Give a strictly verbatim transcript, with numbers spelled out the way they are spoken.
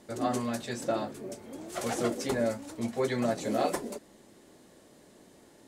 Anul acesta o să obțină un podium național.